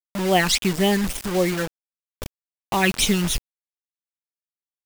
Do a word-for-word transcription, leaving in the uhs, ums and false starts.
We'll ask you then for your iTunes